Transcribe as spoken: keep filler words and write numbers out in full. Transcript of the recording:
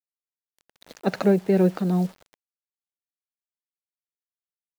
открой первый канал